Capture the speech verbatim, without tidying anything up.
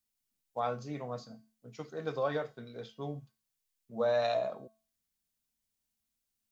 وعلى الزيرو مثلا، ونشوف ايه اللي اتغير في الاسلوب و